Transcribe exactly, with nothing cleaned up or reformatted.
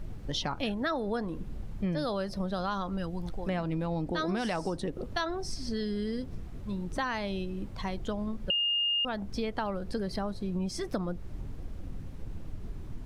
的 shock。哎、欸，那我问你，嗯、这个我从小到大没有问过。没有，你没有问过，我没有聊过这个。当时你在台中的突然接到了这个消息，你是怎么